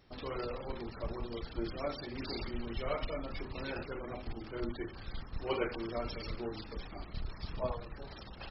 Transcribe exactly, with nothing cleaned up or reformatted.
odluka vodovske organizacije, njihovog izvođača, znači u ponedjeljak treba napokon krenuti voda i kanalizacija za Gornju Toscanu. Hvala.